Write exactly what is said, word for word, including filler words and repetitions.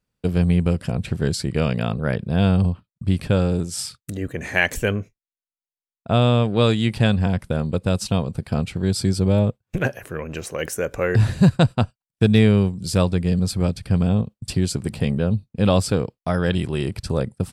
of amiibo controversy going on right now because you can hack them. Uh, well, you can hack them, but that's not what the controversy is about. Everyone just likes that part. The new Zelda game is about to come out, Tears of the Kingdom. It also already leaked like the